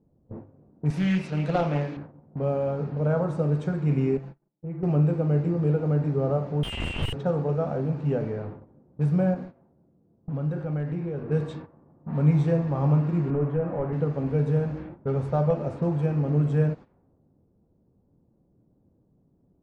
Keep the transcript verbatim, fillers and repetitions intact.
इसी श्रृंखला में पर्यावरण संरक्षण के लिए एक मंदिर कमेटी व मेला कमेटी द्वारा वृक्षारोपण का आयोजन किया गया, जिसमें मंदिर कमेटी के अध्यक्ष मनीष जैन, महामंत्री विनोद जैन, ऑडिटर पंकज जैन, व्यवस्थापक अशोक जैन, मनोज जैन,